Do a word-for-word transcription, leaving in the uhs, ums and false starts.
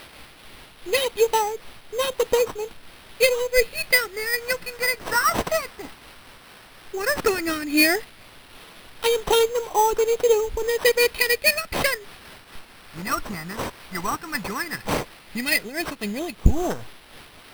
Nap, you guys. Not the basement. It'll overheat down there and you can get exhausted. What is going on here? I am telling them all they need to do when there's a volcanic eruption. You know, Candace, you're welcome to join us. You might learn something really cool.